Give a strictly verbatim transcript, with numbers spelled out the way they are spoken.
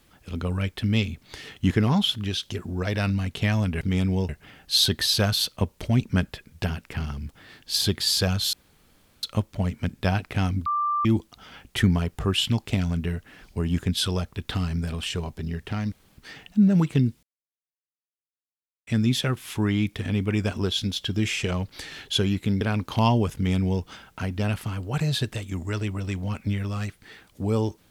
It'll go right to me. You can also just get right on my calendar. Man will success appointment dot com. success appointment dot com. You to my personal calendar where you can select a time that'll show up in your time. And then we can, and these are free to anybody that listens to this show. So you can get on call with me and we'll identify what is it that you really, really want in your life. We'll